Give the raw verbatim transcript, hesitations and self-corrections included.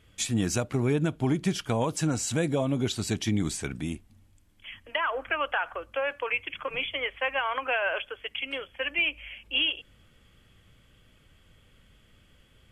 mišljenje, zapravo jedna politička ocena svega onoga što se čini u Srbiji. Da, upravo tako. To je političko mišljenje svega onoga što se čini u Srbiji i